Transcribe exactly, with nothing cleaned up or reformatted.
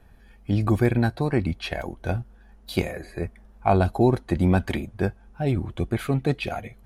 Il governatore di Ceuta chiese alla corte di Madrid aiuto per fronteggiare